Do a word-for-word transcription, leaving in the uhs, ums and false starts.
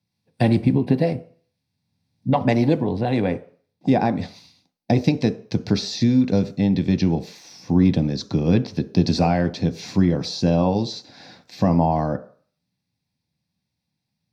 many people today. Not many liberals, anyway. Yeah, I mean, I think that the pursuit of individual freedom is good, the, the desire to free ourselves from our